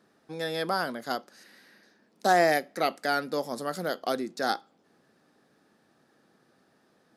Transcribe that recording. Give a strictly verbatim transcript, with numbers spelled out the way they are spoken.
ไงไงบ้างนะครับแต่กลับการตัวของ Smart Contract Audit จะ